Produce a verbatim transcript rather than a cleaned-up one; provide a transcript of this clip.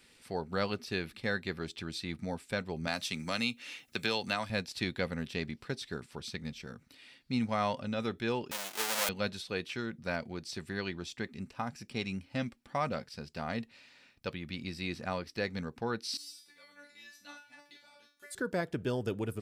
for relative caregivers to receive more federal matching money. The bill now heads to Governor J B Pritzker for signature. Meanwhile, another bill in the Illinois legislature that would severely restrict intoxicating hemp products has died. W B E Z's Alex Degman reports the governor is not happy about it. Pritzker backed a bill that would have